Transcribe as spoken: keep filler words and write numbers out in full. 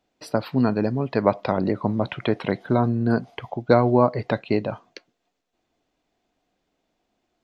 Questa fu una delle molte battaglie combattute tra i clan Tokugawa e Takeda.